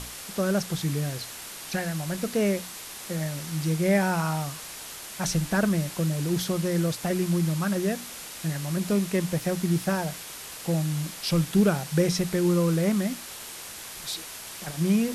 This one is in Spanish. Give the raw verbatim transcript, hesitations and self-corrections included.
todas las posibilidades. O sea, en el momento que eh, llegué a, a sentarme con el uso de los Tiling Window Manager, en el momento en que empecé a utilizar con soltura B S P W M, pues para mí